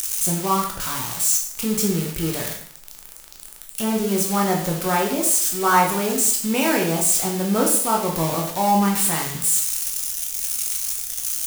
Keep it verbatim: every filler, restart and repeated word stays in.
and rock piles," continued Peter. "Andy is one of the brightest, liveliest, merriest, and the most lovable of all my friends."